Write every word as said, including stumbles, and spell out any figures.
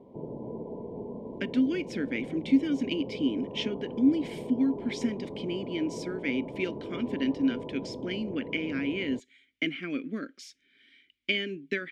A Deloitte survey from two thousand eighteen showed that only four percent of Canadians surveyed feel confident enough to explain what A I is and how it works. And there